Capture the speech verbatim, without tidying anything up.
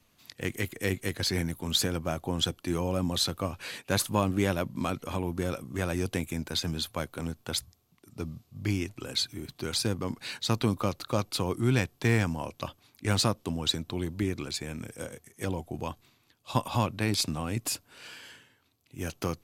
eikä siihen niin kuin selvää konseptia ole olemassakaan. Tästä vaan vielä, mä haluan vielä, vielä jotenkin tässä esimerkiksi vaikka nyt tästä The Beatles-yhtiössä. Se, satuin kat- katsoa Yle Teemalta, ihan sattumuisin tuli Beatlesien elokuva Hard Day's Night. Ja tota,